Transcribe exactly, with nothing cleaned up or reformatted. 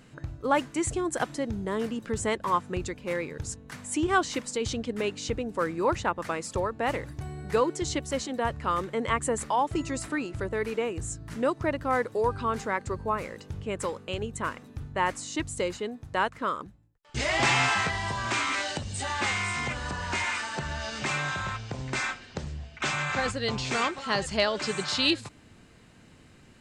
like discounts up to ninety percent off major carriers. See how ShipStation can make shipping for your Shopify store better. Go to ShipStation dot com and access all features free for thirty days. No credit card or contract required. Cancel anytime. That's ShipStation dot com. President Trump has hailed to the chief